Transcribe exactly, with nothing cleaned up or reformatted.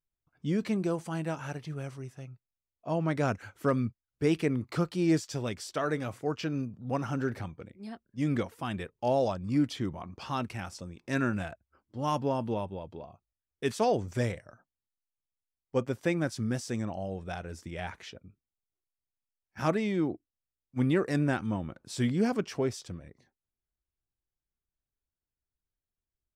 You can go find out how to do everything. Oh my God. From baking cookies to like starting a Fortune one hundred company. Yep. You can go find it all on YouTube, on podcasts, on the internet, blah, blah, blah, blah, blah. It's all there. But the thing that's missing in all of that is the action. How do you, when you're in that moment, so you have a choice to make.